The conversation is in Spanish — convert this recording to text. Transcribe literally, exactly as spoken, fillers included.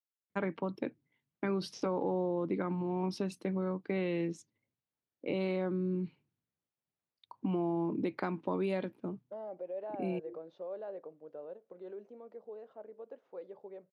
Harry Potter, me gustó, o digamos este juego que es em, como de campo abierto. Ah, pero era eh, de consola, de computador, porque el último que jugué de Harry Potter fue, yo jugué en